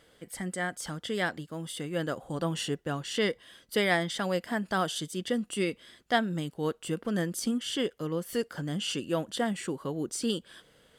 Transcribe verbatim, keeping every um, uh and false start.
参加乔治亚理工学院的活动时表示，虽然尚未看到实际证据，但美国绝不能轻视俄罗斯可能使用战术核武器。